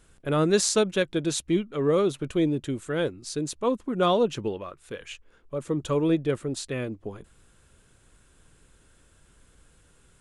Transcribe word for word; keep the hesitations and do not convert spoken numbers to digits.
And on this subject a dispute arose between the two friends, since both were knowledgeable about fish, but from totally different standpoints.